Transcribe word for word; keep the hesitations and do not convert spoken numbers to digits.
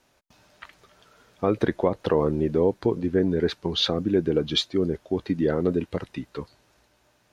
Altri quattro anni dopo divenne responsabile della gestione quotidiana del partito.